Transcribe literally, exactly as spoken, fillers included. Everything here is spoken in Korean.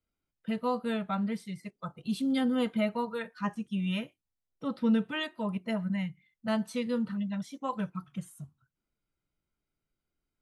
백억을 만들 수 있을 것 같아. 이십 년 후에 백억을 가지기 위해 또 돈을 불릴 거기 때문에 난 지금 당장 십억을 받겠어.